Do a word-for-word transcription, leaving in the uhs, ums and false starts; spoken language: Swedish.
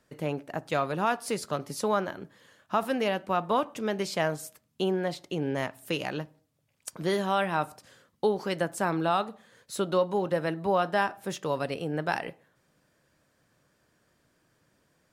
tänkt att jag vill ha ett syskon till sonen. Har funderat på abort, men det känns innerst inne fel. Vi har haft oskyddat samlag, så då borde väl båda förstå vad det innebär.